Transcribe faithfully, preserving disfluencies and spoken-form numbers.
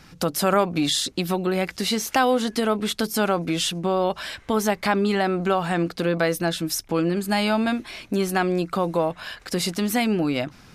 to, co robisz i w ogóle jak to się stało, że ty robisz to, co robisz, bo poza Kamilem Blochem, który chyba jest naszym wspólnym znajomym, nie znam nikogo, kto się tym zajmuje.